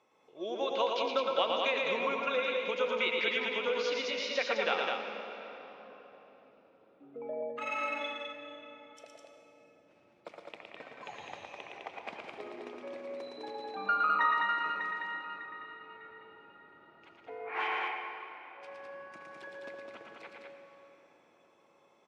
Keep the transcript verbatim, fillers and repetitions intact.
오버 더 킹덤 왕국의 눈물 플레이 도전 및 그림 도전 시리즈 시작합니다.